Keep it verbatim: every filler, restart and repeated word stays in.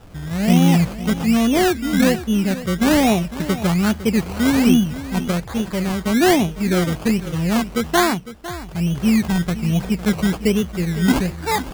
ね、土地のね、料金だってね、すごく上がってるし、うん、あとはついこの間ね、いろいろ天気が上がってさ、あの、じいさんたちにアシストしてるっていうのを見て、